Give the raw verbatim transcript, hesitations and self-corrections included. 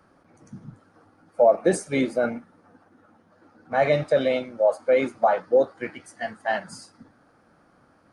For this reason, Magentalane was praised by both critics and fans.